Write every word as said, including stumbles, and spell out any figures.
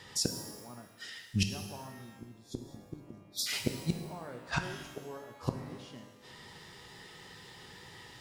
So I want to jump on and do some quick things. If you are a coach or a clinician,